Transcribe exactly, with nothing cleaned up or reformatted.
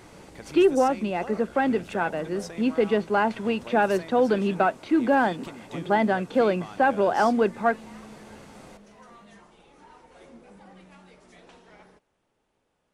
Steve Wozniak is a friend of Chavez's. He said just last week Chavez told him he bought two guns and planned on killing several Elmwood Park